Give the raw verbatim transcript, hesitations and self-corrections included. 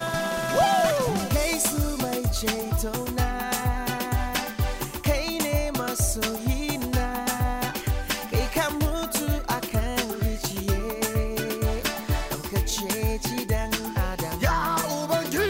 Kai su mai ceto na, kai ne masoyi na, kai ka mutu akan rijiye, ka ceci dan adam. Ya Ubangiji